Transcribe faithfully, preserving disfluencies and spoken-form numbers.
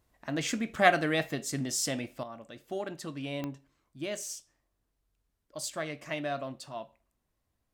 And they should be proud of their efforts in this semi-final. They fought until the end. Yes, Australia came out on top.